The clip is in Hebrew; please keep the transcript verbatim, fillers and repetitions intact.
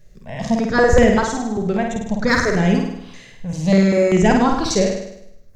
איך אני אקרא לזה, משהו באמת שפוקח עיניים, וזה היה מאוד קשה.